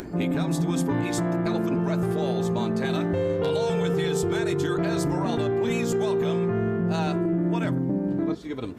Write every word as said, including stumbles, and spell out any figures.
He comes to us from East Elephant Breath Falls, Montana, along with his manager, Esmeralda. Please welcome, uh, whatever. Let's give it him.